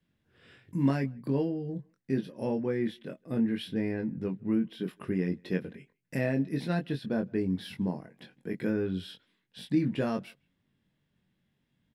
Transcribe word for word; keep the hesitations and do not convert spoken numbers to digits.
My goal is always to understand the roots of creativity. And it's not just about being smart, because Steve Jobs